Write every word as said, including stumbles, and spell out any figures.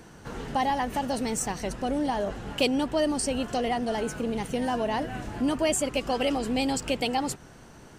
Para lanzar dos mensajes. Por un lado, que no podemos seguir tolerando la discriminación laboral. No puede ser que cobremos menos, que tengamos